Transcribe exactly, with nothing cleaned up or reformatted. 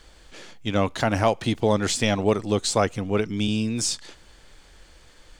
you know, kind of help people understand what it looks like and what it means.